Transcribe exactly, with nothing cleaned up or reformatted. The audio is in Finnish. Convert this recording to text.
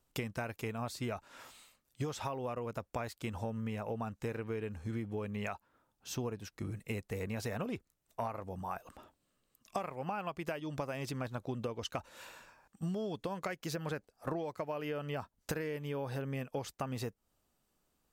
kaikkein tärkein asia, jos haluaa ruveta paiskiin hommia oman terveyden, hyvinvoinnin ja suorituskyvyn eteen. Ja sehän oli arvomaailma. Arvomaailma pitää jumpata ensimmäisenä kuntoon, koska muut on kaikki semmoiset ruokavalion ja treeniohjelmien ostamiset